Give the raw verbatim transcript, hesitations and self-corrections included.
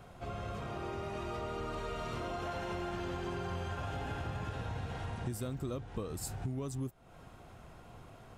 His uncle Abbas, who was with